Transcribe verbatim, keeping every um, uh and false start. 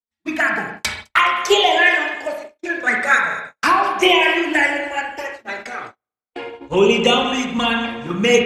We got to. I'll kill a lion because he killed my cow. How dare you, lion man, touch my cow? Hold it down, big man. You make